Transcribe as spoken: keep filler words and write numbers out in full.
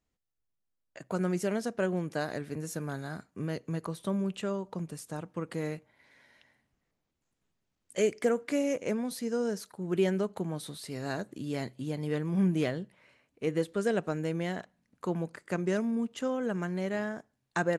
Cuando me hicieron esa pregunta el fin de semana, me, me costó mucho contestar porque eh, creo que hemos ido descubriendo como sociedad y a, y a nivel mundial, eh, después de la pandemia, como que cambiaron mucho la manera.